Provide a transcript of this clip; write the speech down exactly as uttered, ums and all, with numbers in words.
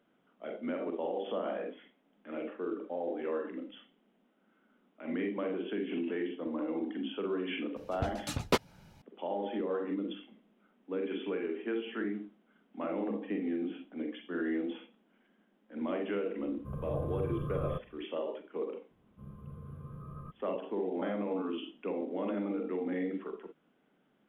I've met with all sides, and I've heard all the arguments. I made my decision based on my own consideration of the facts, the policy arguments, legislative history, my own opinions and experience, and my judgment about what is best for South Dakota. South Dakota landowners don't want eminent domain for